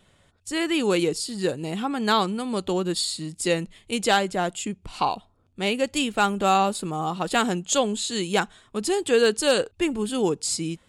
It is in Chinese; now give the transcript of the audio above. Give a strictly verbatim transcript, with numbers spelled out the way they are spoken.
这些立委也是人欸，他们哪有那么多的时间一家一家去跑，每一个地方都要什么好像很重视一样。我真的觉得这并不是我期